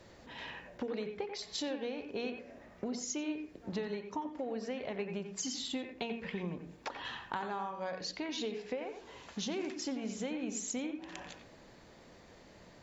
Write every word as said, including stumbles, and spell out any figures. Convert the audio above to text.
pour les texturer et aussi de les composer avec des tissus imprimés. Alors, ce que j'ai fait, j'ai utilisé ici